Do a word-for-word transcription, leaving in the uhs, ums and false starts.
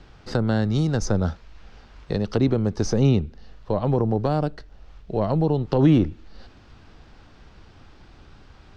ثمانين سنة، يعني قريبا من تسعين، فهو عمر مبارك وعمر طويل.